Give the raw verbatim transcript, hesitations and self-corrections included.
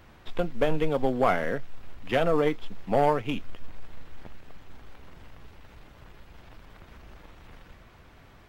Constant bending of a wire generates more heat.